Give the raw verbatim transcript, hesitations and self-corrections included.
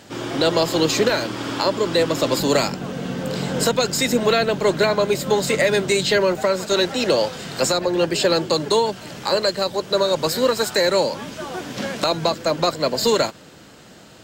na masolusyonan ang problema sa basura. Sa pagsisimula ng programa mismong si M M D A Chairman Francis Tolentino kasamang ng opisyal ng Tondo ang naghakot ng mga basura sa estero. Tambak-tambak na basura